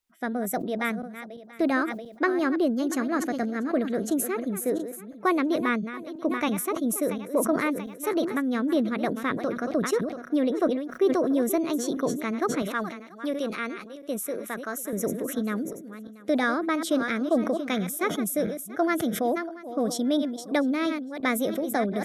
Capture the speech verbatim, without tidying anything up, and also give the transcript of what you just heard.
và mở rộng địa bàn. Từ đó, băng nhóm Điền nhanh chóng lọt vào tầm ngắm của lực lượng trinh sát hình sự. Qua nắm địa bàn, Cục Cảnh sát hình sự, Bộ Công an xác định băng nhóm Điền hoạt động phạm tội có tổ chức, nhiều lĩnh vực, quy tụ nhiều dân anh chị cộng cán gốc Hải Phòng, nhiều tiền án, tiền sự và có sử dụng vũ khí nóng. Từ đó, ban chuyên án gồm Cục Cảnh sát hình sự, Công an thành phố Hồ Chí Minh, Đồng Nai, Bà Rịa Vũng Tàu được